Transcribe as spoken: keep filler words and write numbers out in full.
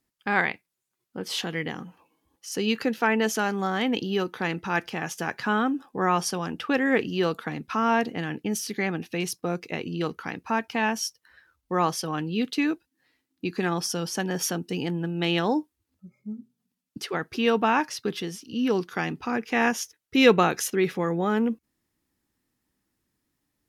All right, let's shut her down. So you can find us online at ye olde crime podcast dot com. We're also on Twitter at ye olde crime pod and on Instagram and Facebook at Ye Olde Crime Podcast. We're also on YouTube. You can also send us something in the mail mm-hmm. to our P O Box, which is Ye Olde Crime Podcast, P O Box three four one,